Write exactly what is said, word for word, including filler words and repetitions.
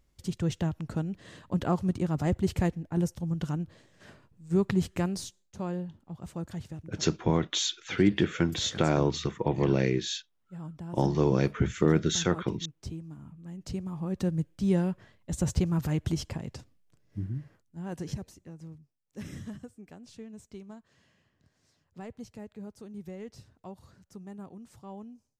richtig durchstarten können und auch mit ihrer Weiblichkeit und alles drum und dran wirklich ganz toll auch erfolgreich werden können. It supports three different styles of overlays, ja, although I prefer the circles. Thema. Mein Thema heute mit dir ist das Thema Weiblichkeit. Mhm. Ja, also ich habe also das ist ein ganz schönes Thema. Weiblichkeit gehört so in die Welt, auch zu Männern und Frauen.